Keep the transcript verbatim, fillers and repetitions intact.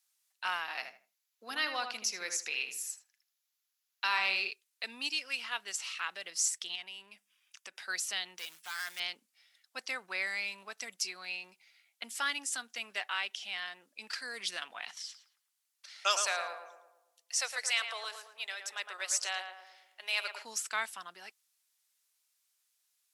Uh, when I walk into a space, I immediately have this habit of scanning the person, the environment, what they're wearing, what they're doing, and finding something that I can encourage them with. Oh. So, so for example, if, you know, it's my barista and they have a cool scarf on, I'll be like,